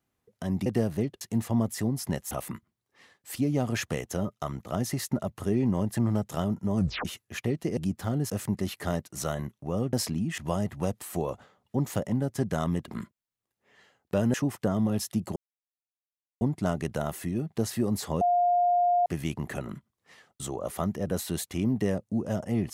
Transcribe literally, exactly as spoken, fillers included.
ein Deal der Weltinformationsnetz schaffen. Vier Jahre später, am dreißigsten April neunzehnhundertdreiundneunzig, stellte er digitales Öffentlichkeit sein World Wide Web vor und veränderte damit. Berners schuf damals die Grundlage dafür, dass wir uns heute bewegen können. So erfand er das System der U R Ls,